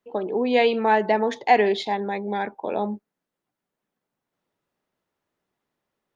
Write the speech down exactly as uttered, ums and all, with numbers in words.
Vékony ujjaimmal, de most erősen megmarkolom.